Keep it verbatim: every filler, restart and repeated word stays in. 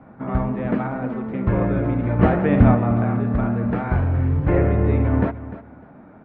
Um, damn, my eyes looking for the meaning of life and all I found is my life. Everything around.